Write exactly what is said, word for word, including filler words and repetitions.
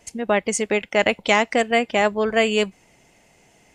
में पार्टिसिपेट कर रहा है, क्या कर रहा है, क्या बोल रहा है, ये